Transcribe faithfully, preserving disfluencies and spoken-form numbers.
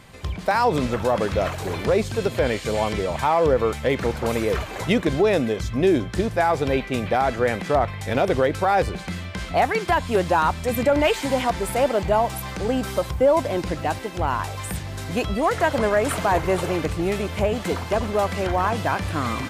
Thousands of rubber ducks will race to the finish along the Ohio River April twenty-eighth. You could win this new two thousand eighteen Dodge Ram truck and other great prizes. Every duck you adopt is a donation to help disabled adults lead fulfilled and productive lives. Get your duck in the race by visiting the community page at W L K Y dot com.